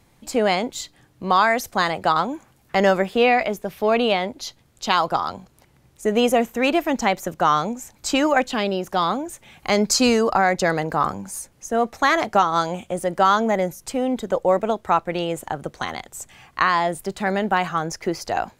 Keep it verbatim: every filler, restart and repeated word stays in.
two inch Mars planet gong, and over here is the forty inch Chao gong. So these are three different types of gongs. Two are Chinese gongs, and two are German gongs. So a planet gong is a gong that is tuned to the orbital properties of the planets, as determined by Hans Cousteau.